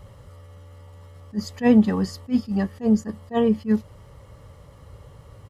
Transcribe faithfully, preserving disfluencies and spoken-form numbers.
The stranger was speaking of things that very few